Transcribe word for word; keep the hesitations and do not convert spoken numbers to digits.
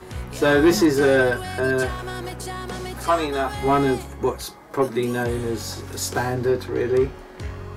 So this is a, a funny enough one of what's probably known as a standard, really.